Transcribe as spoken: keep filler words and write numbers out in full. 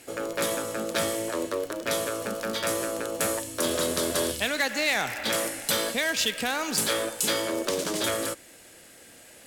And look at there, here she comes.